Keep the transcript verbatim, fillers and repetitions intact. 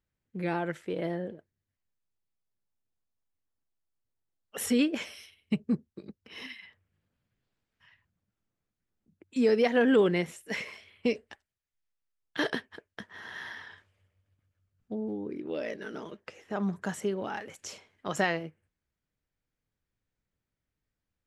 Garfield. Sí. Y odias los lunes. Uy, bueno, no, quedamos casi iguales, che. O sea,